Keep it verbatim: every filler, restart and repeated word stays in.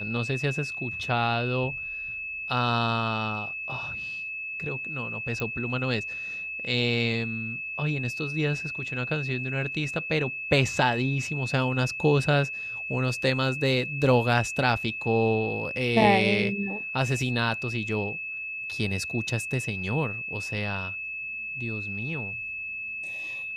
No sé si has escuchado a... Ay, creo que no, no, Peso Pluma no es. Eh, ay, en estos días escuché una canción de un artista, pero pesadísimo, o sea, unas cosas, unos temas de drogas, tráfico, Ay, eh, no. asesinatos, y yo, ¿quién escucha a este señor? O sea, Dios mío.